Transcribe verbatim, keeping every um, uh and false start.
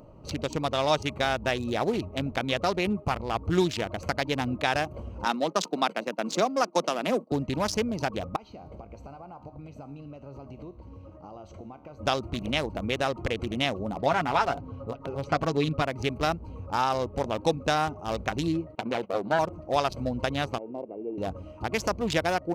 situació meteorològica d'ahir avui. Hem canviat el vent per la pluja que està caient encara a moltes comarques. I atenció amb la cota de neu, continua sent més aviat baixa, perquè està nevant a poc més de mil metres d'altitud a les comarques del Pirineu, també del Prepirineu. Una bona nevada. L'està produint, per exemple, al Port del Comte, al Cadí, també al Pol Mort o a les muntanyes del nord de Lleida. Aquesta pluja que ha de